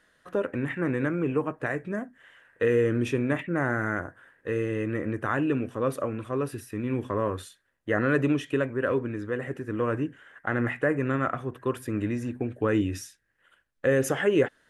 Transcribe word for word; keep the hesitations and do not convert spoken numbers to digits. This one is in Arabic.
اكتر ان احنا ننمي اللغة بتاعتنا، آه، مش ان احنا آه، ن- نتعلم وخلاص او نخلص السنين وخلاص. يعني انا دي مشكلة كبيرة قوي بالنسبة لي، حتة اللغة دي. انا محتاج ان انا اخد كورس انجليزي يكون كويس. آه، صحيح.